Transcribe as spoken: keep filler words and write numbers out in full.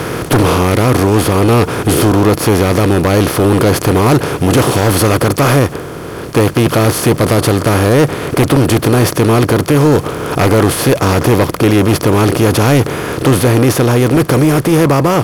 تمہارا روزانہ ضرورت سے زیادہ موبائل فون کا استعمال مجھے خوف زدہ کرتا ہے۔ تحقیقات سے پتہ چلتا ہے کہ تم جتنا استعمال کرتے ہو اگر اس سے آدھے وقت کے لیے بھی استعمال کیا جائے تو ذہنی صلاحیت میں کمی آتی ہے بابا۔